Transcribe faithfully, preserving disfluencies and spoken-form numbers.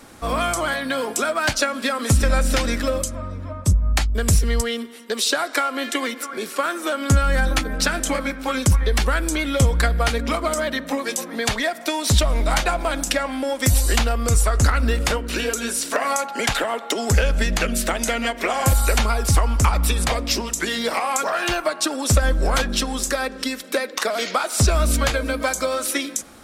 Oh, I know. Love a champion, me still a Saudi club. Them see me win, them shall come into it. Me fans them loyal, them chant when me pull it. Them brand me local, but the club already prove it. Me wave too strong, other man can't move it. In a mess of canic, no playlist fraud. Me crowd too heavy, them stand and applaud. Them hide some artists, but truth be hard. World never choose, I world choose God gifted. Cause the best chance where them never go see.